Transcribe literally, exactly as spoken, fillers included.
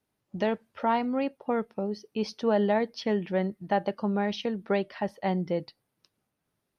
Their primary purpose is to alert children that the commercial break has ended.